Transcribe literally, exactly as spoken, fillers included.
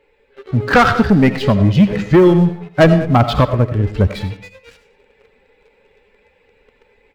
Een krachtige mix van muziek, film en maatschappelijke reflectie.